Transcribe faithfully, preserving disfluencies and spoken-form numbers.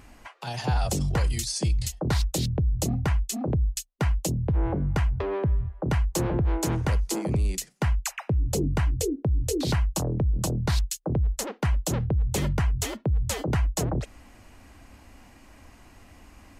I have what you seek. What do you need?